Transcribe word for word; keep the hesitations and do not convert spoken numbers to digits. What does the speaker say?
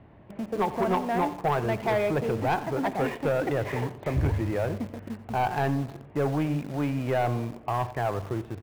Not, not, no? not quite no a split of that, but, okay. but uh, yeah, some, some good videos. uh, and yeah, we we um, ask our recruiters